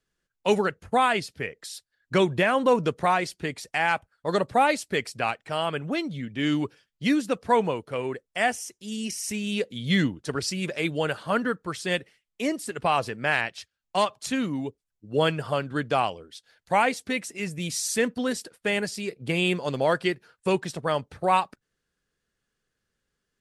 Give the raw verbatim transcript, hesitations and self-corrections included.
over at Prize Picks. Go download the Prize Picks app or go to prize picks dot com, and when you do, use the promo code S E C U to receive a one hundred percent instant deposit match up to one hundred dollars. Prize Picks is the simplest fantasy game on the market, focused around prop